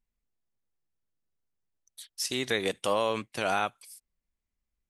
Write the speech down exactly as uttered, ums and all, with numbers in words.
Sí, reggaetón, trap,